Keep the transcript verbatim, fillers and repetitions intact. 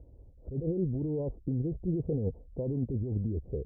Federal bureau of ইনভেস্টিগেশনও তদন্তে যোগ দিয়েছে।